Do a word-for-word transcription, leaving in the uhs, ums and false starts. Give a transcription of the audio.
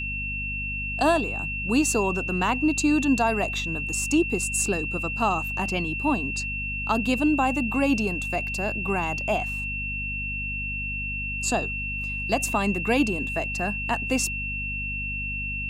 Earlier, we saw that the magnitude and direction of the steepest slope of a path at any point are given by the gradient vector grad f. So, let's find the gradient vector at this.